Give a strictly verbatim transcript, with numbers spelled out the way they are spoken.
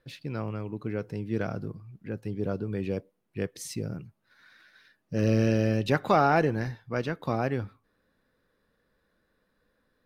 Acho que não, né? O Lucas já tem virado, já tem virado o mês, já é, já é pisciano. É, de aquário, né? Vai de aquário.